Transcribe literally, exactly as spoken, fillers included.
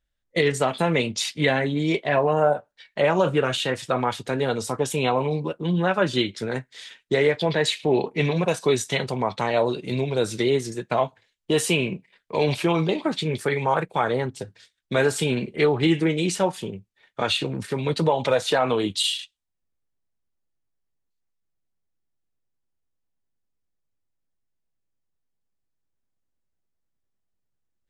Exatamente. E aí ela ela vira a chefe da máfia italiana, só que assim, ela não, não leva jeito, né? E aí acontece, tipo, inúmeras coisas tentam matar ela inúmeras vezes e tal. E assim, um filme bem curtinho, foi uma hora e quarenta, mas assim, eu ri do início ao fim. Eu acho um filme muito bom pra assistir à noite.